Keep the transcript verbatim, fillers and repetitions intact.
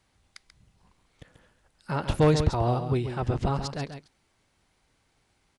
At VoicePower we have a vast ex